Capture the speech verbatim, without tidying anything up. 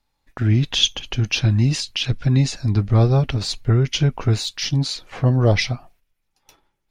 It reached to Chinese, Japanese and the Brotherhood of Spiritual Christians from Russia.